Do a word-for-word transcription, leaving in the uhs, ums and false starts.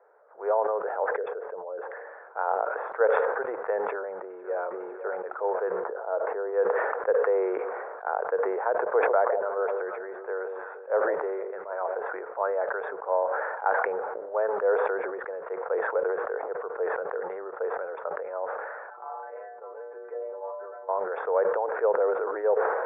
We all know the healthcare system was uh, stretched pretty thin during the um, during the COVID uh, period. That they uh, that they had to push back a number of surgeries. There's every day in my office we have Pontiacers who call asking when their surgery is going to take place, whether it's their hip replacement, their knee replacement, or something else. Uh, and the list is getting longer and longer. So I don't feel there was a real